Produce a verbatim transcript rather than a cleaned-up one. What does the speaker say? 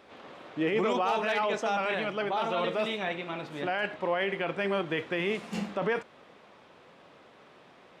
यही तो बात है के साथ की, मतलब इतना जबरदस्त आएगी मानस भैया फ्लैट प्रोवाइड करते हैं, मतलब देखते ही तबीयत